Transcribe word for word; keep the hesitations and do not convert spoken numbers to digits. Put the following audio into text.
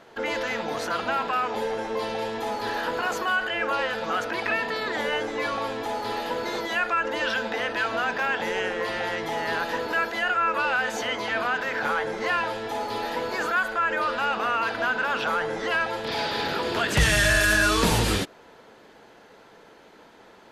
Битый мусор на полу рассматривает глаз прикрытый ленью, и неподвижен пепел на колене до первого осеннего дыхания, из растворенного окна дрожания по телу.